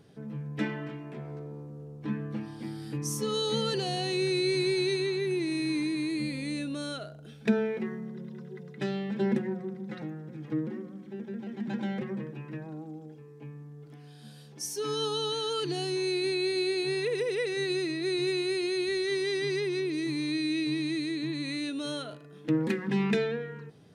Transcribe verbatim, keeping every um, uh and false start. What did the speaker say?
سليمة سليمة